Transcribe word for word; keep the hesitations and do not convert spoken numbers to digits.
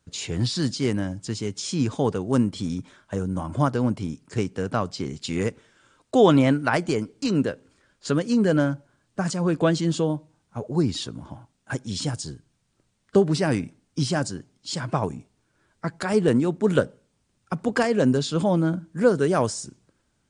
全世界呢这些气候的问题还有暖化的问题可以得到解决。过年来点硬的，什么硬的呢？大家会关心说啊，为什么哈啊一下子都不下雨，一下子下暴雨啊，该冷又不冷啊，不该冷的时候呢热得要死